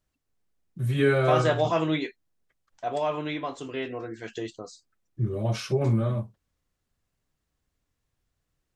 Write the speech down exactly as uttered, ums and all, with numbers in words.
Wir, Quasi, er braucht einfach nur, je- er braucht einfach nur jemanden zum Reden, oder wie verstehe ich das? ja, schon, ne?